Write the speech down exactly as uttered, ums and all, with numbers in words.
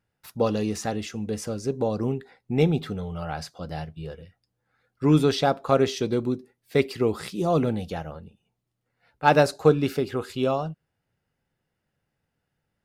بالای سرشون بسازه بارون نمیتونه اونا رو از پا در بیاره. روز و شب کارش شده بود فکر و خیال و نگرانی. بعد از کلی فکر و خیال